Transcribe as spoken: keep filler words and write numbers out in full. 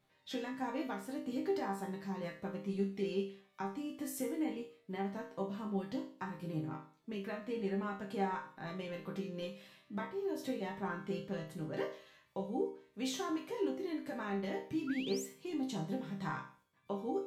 ශ්‍රී ලංකාවේ වසර තිහකට ආසන්න කාලයක් පැවති යුද්ධයේ අතීත සෙවණැලි නැවතත් ඔබ හමුවට අරගෙන එනවා. මේ ග්‍රන්ථයේ නිර්මාපකයා මේ වෙනකොට ඉන්නේ බටහිර ඕස්ට්‍රේලියා ප්‍රාන්තයේ පර්ත් නුවර. ඔහු විශ්‍රාමික ලුතිරන් කමාන්ඩර් පී බී එස් හේමචන්ද්‍ර මහතා. ඔහු